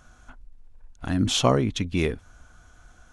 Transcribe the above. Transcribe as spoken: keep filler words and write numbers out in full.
I am sorry to give.